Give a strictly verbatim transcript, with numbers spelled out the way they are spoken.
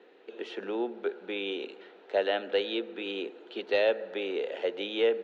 أسلوب، بكلام طيب، بكتاب، بهدية.